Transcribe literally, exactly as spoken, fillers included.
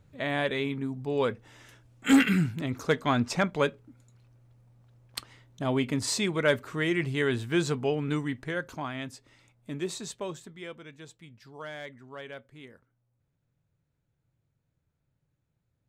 add a new board and click on template. Now we can see what I've created here is visible, new repair clients, and this is supposed to be able to just be dragged right up here.